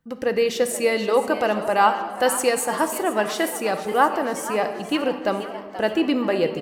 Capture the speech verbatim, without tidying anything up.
प्रदेशस्य लोकपरम्परा तस्य सहस्रवर्षस्य पुरातनस्य इतिवृत्तं प्रतिबिम्बयति।